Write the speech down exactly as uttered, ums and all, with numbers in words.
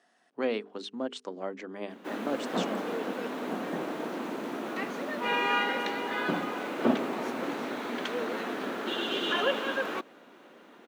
Ray was much the larger man and much the stronger.